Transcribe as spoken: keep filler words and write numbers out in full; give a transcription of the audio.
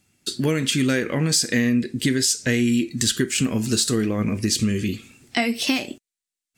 Why don't you lay it on us and give us a description of the storyline of this movie? Okay.